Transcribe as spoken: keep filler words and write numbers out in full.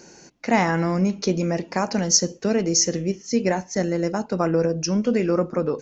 Creano nicchie di mercato nel settore dei servizi grazie all'elevato valore aggiunto dei loro prodotti.